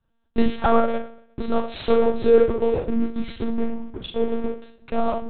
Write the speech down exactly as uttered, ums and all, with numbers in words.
is however not so observable in the instrumental God.